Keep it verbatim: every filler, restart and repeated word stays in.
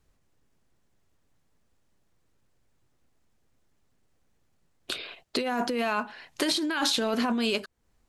对呀，对呀，但是那时候他们也